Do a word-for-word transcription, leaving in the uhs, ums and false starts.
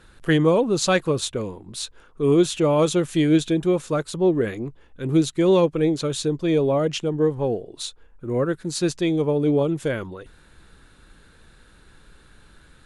Primo, the cyclostomes, whose jaws are fused into a flexible ring and whose gill openings are simply a large number of holes, an order consisting of only one family.